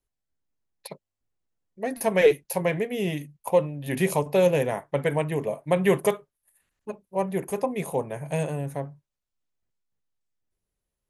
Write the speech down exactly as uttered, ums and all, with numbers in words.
ไม่ทำไมทำไมไม่มีคนอยู่ที่เคาน์เตอร์เลยล่ะมันเป็นวันหยุดเหรอมันหยุดก็วันหยุดก็ต้องมีคนนะเออเออครับ